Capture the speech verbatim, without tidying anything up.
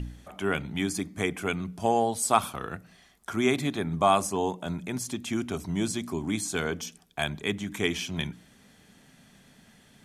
Actor and music patron Paul Sacher created in Basel an Institute of Musical Research and Education in